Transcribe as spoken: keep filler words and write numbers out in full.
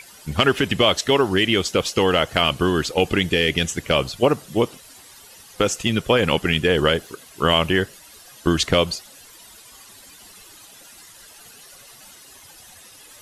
one hundred fifty bucks. Go to radio stuff store dot com. Brewers opening day against the Cubs. What a what best team to play on opening day, right? Around here, Brewers Cubs.